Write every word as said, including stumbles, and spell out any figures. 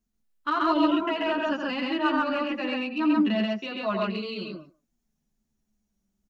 हाँ volume type कर सकते हैं। फिर हम लोग ऐसे करेंगे कि हम ड्रेस के अकॉर्डिंगली